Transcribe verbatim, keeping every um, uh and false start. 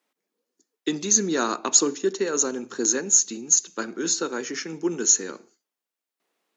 In diesem Jahr absolvierte er seinen Präsenzdienst beim österreichischen Bundesheer.